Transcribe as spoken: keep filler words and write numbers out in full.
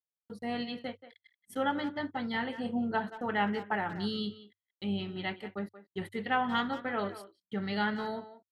Entonces él dice, solamente en pañales es un gasto grande para mí. Eh, mira que pues yo estoy trabajando, pero yo me gano